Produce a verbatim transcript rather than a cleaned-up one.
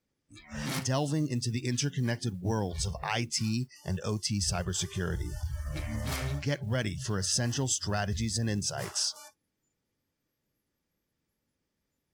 delving into the interconnected worlds of I T and O T cybersecurity. Get ready for essential strategies and insights.